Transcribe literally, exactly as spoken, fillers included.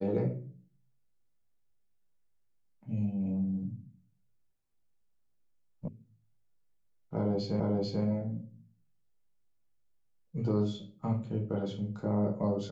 L. Eh, parece, parece dos, ok, parece un K, o sea,